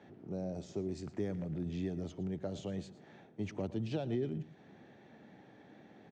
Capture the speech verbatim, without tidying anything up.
né, sobre esse tema do Dia das Comunicações, vinte e quatro de janeiro.